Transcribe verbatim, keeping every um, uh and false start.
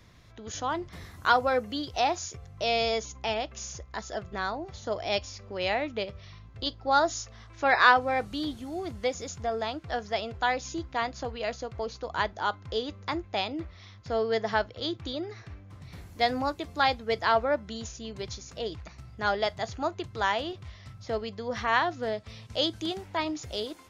substitution. Our B S is x as of now, so x squared equals, for our B U, this is the length of the entire secant, so we are supposed to add up eight and ten, so we would have eighteen, then multiplied with our B C, which is eight. Now let us multiply. So we do have uh, eighteen times eight